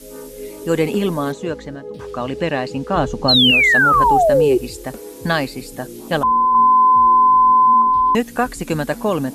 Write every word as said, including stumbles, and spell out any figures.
joiden ilmaan syöksemä tuhka oli peräisin kaasukammioissa murhatuista miehistä, naisista ja lapsista. Nyt kaksikymmentäkolme